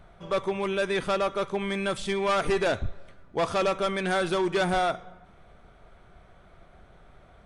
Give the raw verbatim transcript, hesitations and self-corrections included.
ربكم الذي خلقكم من نفس واحدة وخلق منها زوجها